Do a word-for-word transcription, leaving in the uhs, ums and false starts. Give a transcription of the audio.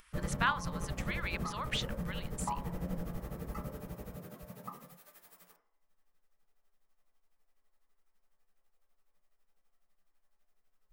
An espousal is a dreary absorption of brilliancy.